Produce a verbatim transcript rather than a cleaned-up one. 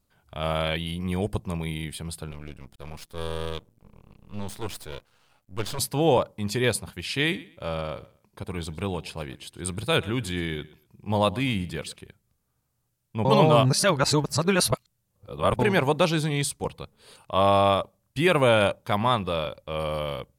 а, и неопытным, и всем остальным людям. Потому что, ну, слушайте, большинство интересных вещей, а, которые изобрело человечество, изобретают люди молодые и дерзкие. Ну, ну да. Например, вот даже из из спорта. А, первая команда а,